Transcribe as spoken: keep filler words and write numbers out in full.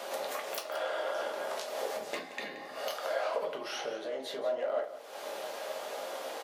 Otóż zainicjowanie